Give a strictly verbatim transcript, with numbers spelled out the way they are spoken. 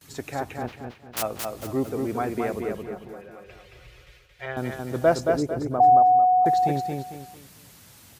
It's a captain of a group that we might be able to avoid. And, and the best that we can come up with, sixteen